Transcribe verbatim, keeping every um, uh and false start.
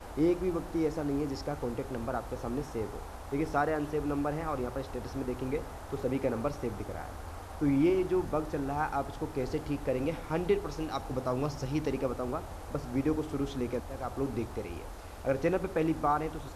एक भी व्यक्ति ऐसा नहीं है जिसका कॉन्टैक्ट नंबर आपके सामने सेव हो। देखिए सारे अनसेव नंबर हैं और यहाँ पर स्टेटस में देखेंगे तो सभी का नंबर सेव दिख रहा है। तो ये जो बग चल रहा है आप इसको कैसे ठीक करेंगे हंड्रेड परसेंट आपको बताऊंगा, सही तरीका बताऊंगा। बस वीडियो को शुरू से लेकर तक आप लोग देखते रहिए। अगर चैनल पे पहली बार है तो